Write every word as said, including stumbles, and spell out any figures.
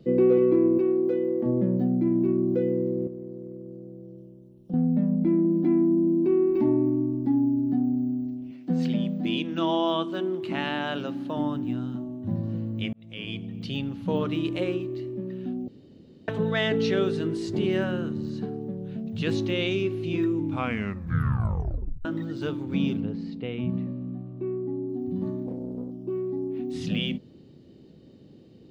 Sleepy Northern California in eighteen forty-eight, ranchos and steers, just a few pioneers of real estate. Sleep